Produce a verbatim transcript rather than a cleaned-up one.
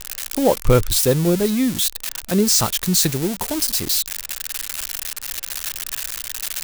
For what purpose then were they used, and in such considerable quantities?